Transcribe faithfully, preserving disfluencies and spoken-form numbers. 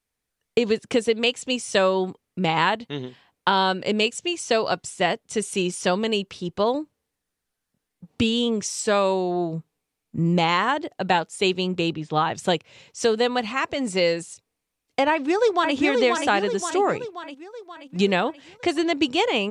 it was because it makes me so mad. Mm-hmm. Um, it makes me so upset to see so many people being so mad about saving babies' lives. Like, so then what happens is, and I really want to hear really their wanna, side really of the wanna, story, really wanna, really wanna, you know, because in the beginning,